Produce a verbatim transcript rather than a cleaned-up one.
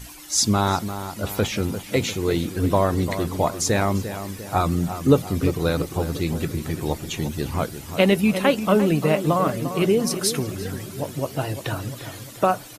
smart, efficient, actually environmentally quite sound, um, lifting people out of poverty and giving people opportunity and hope. And if you take only that line, it is extraordinary what, what they have done. But